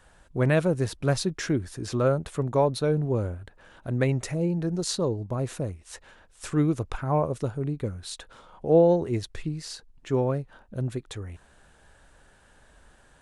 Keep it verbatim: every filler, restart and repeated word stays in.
Whenever this blessed truth is learnt from God's own word and maintained in the soul by faith, through the power of the Holy Ghost, all is peace, joy, and victory.